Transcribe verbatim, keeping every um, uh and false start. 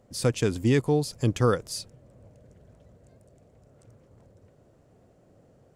such as vehicles and turrets.